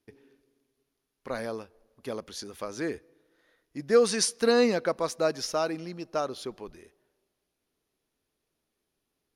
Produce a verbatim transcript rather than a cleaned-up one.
para ela o que ela precisa fazer. E Deus estranha a capacidade de Sara em limitar o seu poder.